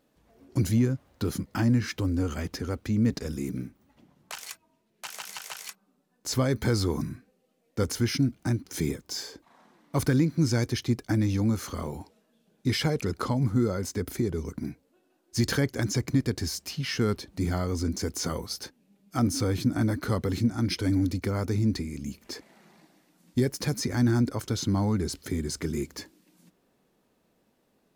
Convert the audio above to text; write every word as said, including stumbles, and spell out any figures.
Und wir dürfen eine Stunde Reittherapie miterleben. Zwei Personen. Dazwischen ein Pferd. Auf der linken Seite steht eine junge Frau. Ihr Scheitel kaum höher als der Pferderücken. Sie trägt ein zerknittertes T-Shirt, die Haare sind zerzaust. Anzeichen einer körperlichen Anstrengung, die gerade hinter ihr liegt. Jetzt hat sie eine Hand auf das Maul des Pferdes gelegt.